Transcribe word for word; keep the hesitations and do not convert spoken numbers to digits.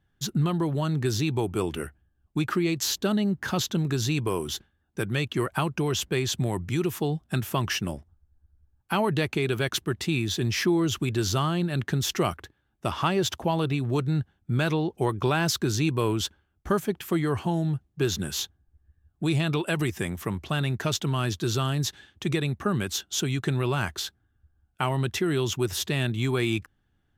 Number one gazebo builder. We create stunning custom gazebos that make your outdoor space more beautiful and functional. Our decade of expertise ensures we design and construct the highest quality wooden, metal, or glass gazebos perfect for your home business. We handle everything from planning customized designs to getting permits so you can relax. Our materials withstand U A E